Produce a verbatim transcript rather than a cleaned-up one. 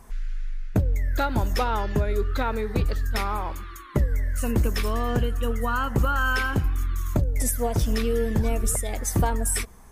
Come on, bomb, when you coming with a storm. Think about it, your waba. Just watching you never satisfy myself.